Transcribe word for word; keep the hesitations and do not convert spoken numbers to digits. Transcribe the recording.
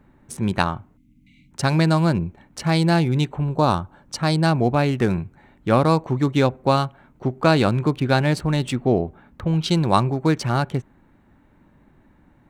있습니다. 장매너는 차이나 유니콤과 차이나 모바일 등 여러 국유기업과 국가연구기관을 손에 쥐고 통신 왕국을 장악했습니다.